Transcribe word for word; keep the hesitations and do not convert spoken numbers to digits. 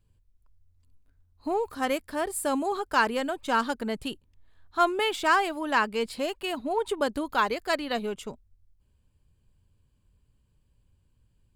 હું ખરેખર સમૂહ કાર્યનો ચાહક નથી. હંમેશા એવું લાગે છે કે હું જ બધું કાર્ય કરી રહ્યો છું.